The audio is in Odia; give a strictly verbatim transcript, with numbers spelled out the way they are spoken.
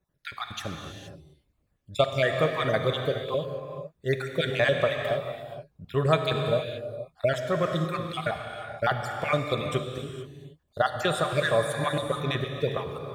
କରିଛନ୍ତି। ଯଥା ଏକକ ନାଗରିକତ୍ୱ, ଏକକ ନ୍ୟାୟପାଳିକା, ଦୃଢ଼ କେନ୍ଦ୍ର, ରାଷ୍ଟ୍ରପତିଙ୍କ ଦ୍ୱାରା ରାଜ୍ୟପାଳଙ୍କ ନିଯୁକ୍ତି, ରାଜ୍ୟସଭାରେ ଅସମାନ ପ୍ରତିନିଧିତ୍ୱ ପ୍ରଭୃତି।